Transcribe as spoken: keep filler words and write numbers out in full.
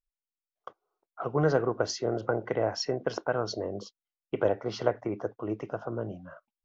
Algunes agrupacions van crear centres per als nens i per acréixer l'activitat política femenina.